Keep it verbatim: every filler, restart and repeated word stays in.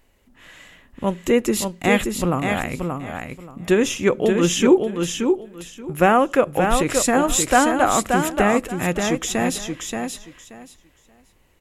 Want dit is, Want dit echt, is belangrijk. echt belangrijk. Dus je onderzoekt, dus onderzoek welke op welke zichzelf staande activiteit het succes, succes